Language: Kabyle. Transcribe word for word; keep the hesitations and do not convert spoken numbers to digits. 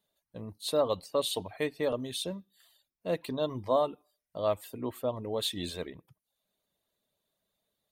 Nettaɣ-d taṣebḥit iɣmisen akken ad nḍall ɣef tlufa n wass yezrin.